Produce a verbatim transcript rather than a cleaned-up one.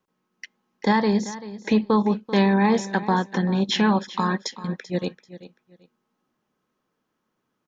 That is, people who theorize about the nature of art and beauty.